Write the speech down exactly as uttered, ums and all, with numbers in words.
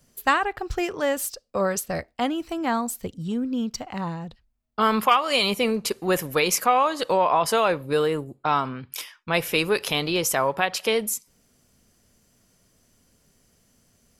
Is that a complete list, or is there anything else that you need to add? Um, probably anything to, with race cars, or also I really, um, my favorite candy is Sour Patch Kids.